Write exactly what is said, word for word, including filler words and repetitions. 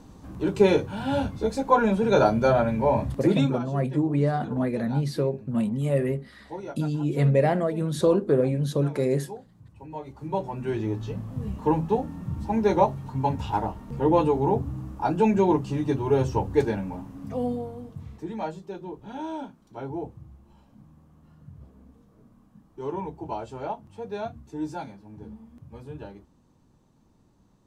이렇게 쌕쌕거리는 소리가 난다라는 건 Por ejemplo, no hay lluvia, no hay granizo, no hay nieve y en verano hay un sol, pero hay un sol que es 점막이 금방 건조해지겠지? 그럼 또 성대가 금방 닳아. 결과적으로 안정적으로 길게 노래할 수 없게 되는 거야. 오. 들이마실 때도 말고 열어놓고 마셔야 최대한 덜 상해 성대가. 뭔 소리인지 알겠지?